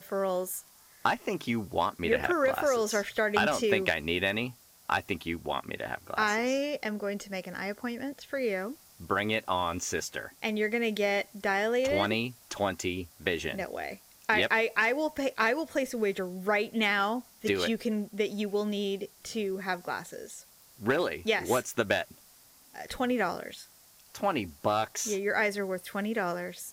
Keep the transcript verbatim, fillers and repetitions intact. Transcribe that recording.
peripherals. I think you want me Your to have glasses. Your peripherals are starting to... I don't to... think I need any. I think you want me to have glasses. I am going to make an eye appointment for you. Bring it on, sister. And you're going to get dilated... twenty twenty vision. No way. Yep. I, I, I will pay. I will place a wager right now that Do it. you can that you will need to have glasses. Really? Yes. What's the bet? Uh, twenty dollars. Twenty bucks. Yeah, your eyes are worth twenty dollars.